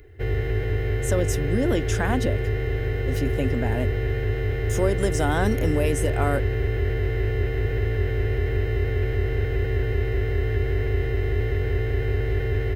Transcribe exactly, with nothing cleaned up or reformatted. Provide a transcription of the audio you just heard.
So it's really tragic, if you think about it. Freud lives on in ways that are